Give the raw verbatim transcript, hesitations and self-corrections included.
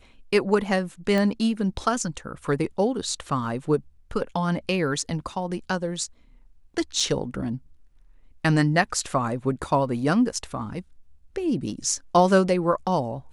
It would have been even pleasanter for the oldest five would put on airs and call the others the children, and the next five would call the youngest five babies, although they were all